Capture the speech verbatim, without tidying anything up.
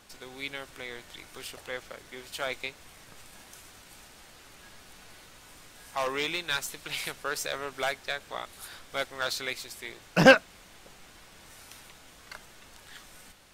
to the winner, player three, push to player five, give striking. Oh, really? Nasty player, first ever blackjack? Wow. Well, congratulations to you.